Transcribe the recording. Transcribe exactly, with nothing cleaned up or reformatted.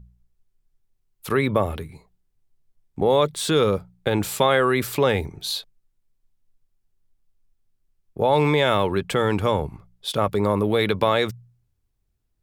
Three body. Water and fiery flames. Wang Miao returned home, stopping on the way to buy a